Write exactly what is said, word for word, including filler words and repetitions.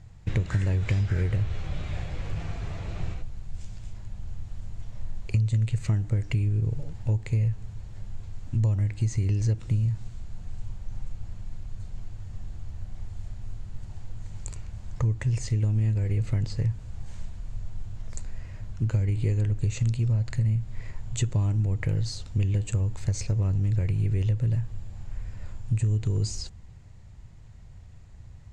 Token life time period है। Engine की front party okay है, बॉनेट की सील्स अपनी है, टोटल सीलों में है गाड़ी फ्रंट से। गाड़ी की अगर लोकेशन की बात करें, जापान मोटर्स, मिल्ला चौक, फैसलाबाद में गाड़ी अवेलेबल है। जो दोस्त